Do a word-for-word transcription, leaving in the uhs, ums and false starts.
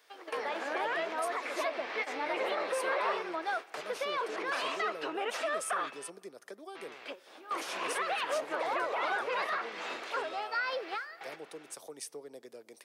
זו מדינת כדורגל. גם אותו ניצחון היסטורי נגד ארגנטינה.